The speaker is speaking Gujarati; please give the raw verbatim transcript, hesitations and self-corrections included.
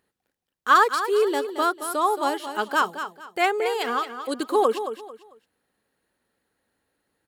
આજથી લગભગ સો વર્ષ અગાઉ તેમણે આ ઉદ્ઘોષ